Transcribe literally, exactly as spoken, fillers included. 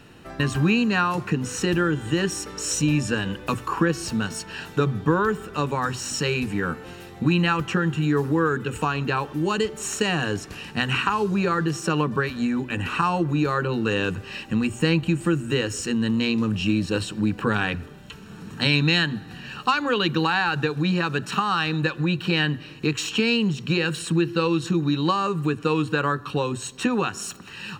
As we now consider this season of Christmas, the birth of our Savior, we now turn to your word to find out what it says and how we are to celebrate you and how we are to live. And we thank you for this in the name of Jesus, we pray. Amen. I'm really glad that we have a time that we can exchange gifts with those who we love, with those that are close to us.